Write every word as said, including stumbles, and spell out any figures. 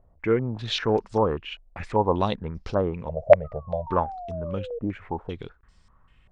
During this short voyage, I saw the lightning playing on the summit of Mont Blanc in the most beautiful figures.